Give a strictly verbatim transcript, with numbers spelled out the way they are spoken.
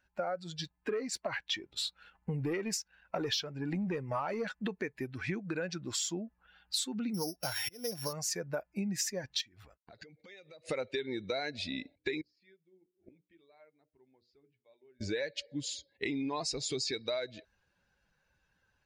deputados de três partidos. Um deles, Alexandre Lindemeyer, do P T do Rio Grande do Sul, sublinhou a relevância da iniciativa. A campanha da fraternidade tem sido um pilar na promoção de valores éticos em nossa sociedade.